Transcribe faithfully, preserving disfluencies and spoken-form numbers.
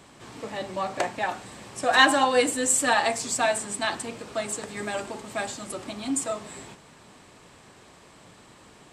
Go ahead and walk back out. So as always, this uh, exercise does not take the place of your medical professional's opinion. So